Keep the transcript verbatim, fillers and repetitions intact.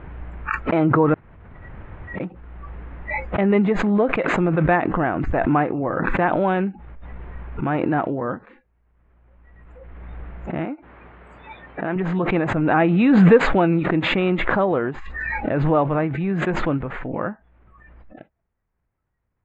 and go to, and then just look at some of the backgrounds that might work. That one might not work. Okay, and I'm just looking at some. I use this one. You can change colors as well, but I've used this one before.